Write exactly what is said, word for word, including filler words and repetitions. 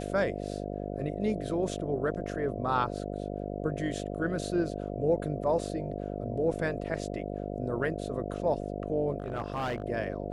face, an inexhaustible repertory of masks produced grimaces more convulsing and more fantastic than the rents of a cloth torn in a high gale.